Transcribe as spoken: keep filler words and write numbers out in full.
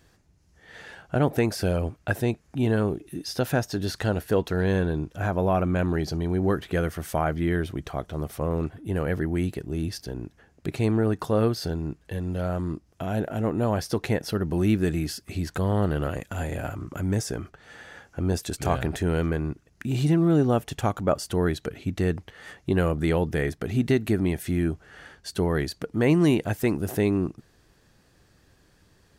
I don't think so. I think, you know, stuff has to just kind of filter in, and I have a lot of memories. I mean, we worked together for five years. We talked on the phone, you know, every week at least, and became really close. And, and, um, I, I don't know. I still can't sort of believe that he's, he's gone, and I, I, um, I miss him. I miss just talking yeah. to him, and he didn't really love to talk about stories, but he did, you know, of the old days, but he did give me a few stories. But mainly, I think the thing